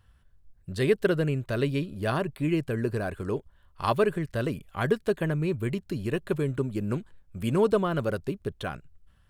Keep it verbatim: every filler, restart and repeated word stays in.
ஜெயத்ரதனின் தலையை யார் கீழே தள்ளுகிறார்களோ அவர்கள் தலை அடுத்த கணமே வெடித்து இறக்க வேண்டும் என்னும் வினோதமான வரத்தைப் பெற்றான்.